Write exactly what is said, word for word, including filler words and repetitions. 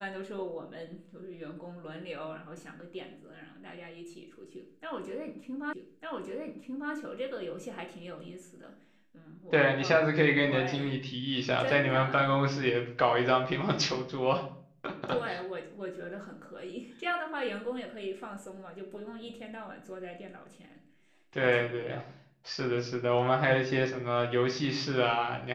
一般都是我们就是员工轮流，然后想个点子，然后大家一起出去。但我觉得你乒乓球，但我觉得你乒乓球这个游戏还挺有意思的。嗯，对，你下次可以跟你的经理提议一下，在你们办公室也搞一张乒乓球桌。对，我我觉得很可以。这样的话，员工也可以放松嘛，就不用一天到晚坐在电脑前。对对，是的，是的，我们还有一些什么游戏室啊，你